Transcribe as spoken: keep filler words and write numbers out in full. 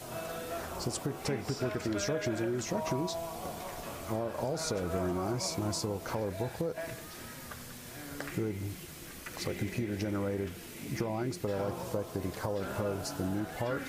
So let's quick, take a quick look at the instructions. And the instructions are also very nice. Nice little color booklet. Good, looks like computer generated drawings, but I like the fact that he color codes the new part.